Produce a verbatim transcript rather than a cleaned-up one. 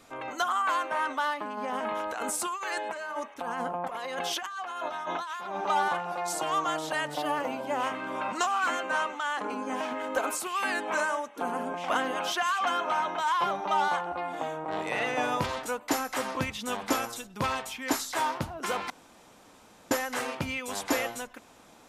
Но она моя, танцует до утра, поет ша-ла-ла-ла-ла, сумасшедшая. Но она моя, танцует до утра, поет ша-ла-ла-ла-ла. Ее утро, как обычно, в двадцать два часа, за и успеть накрыть